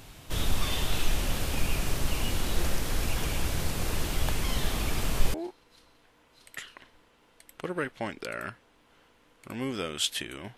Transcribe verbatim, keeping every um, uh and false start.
Put a breakpoint there. Remove those two.